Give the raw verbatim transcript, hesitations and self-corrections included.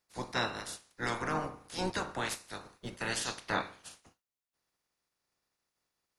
disputadas, logró un quinto puesto y tres octavos.